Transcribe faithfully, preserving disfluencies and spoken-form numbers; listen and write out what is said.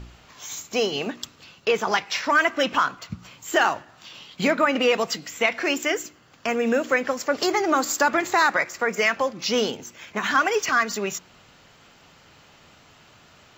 steam is electronically pumped. So you're going to be able to set creases and remove wrinkles from even the most stubborn fabrics, for example, jeans. Now, how many times do we